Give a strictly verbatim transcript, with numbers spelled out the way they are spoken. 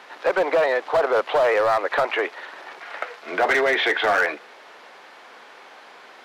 They've been getting quite a bit of play around the country. W A six R in.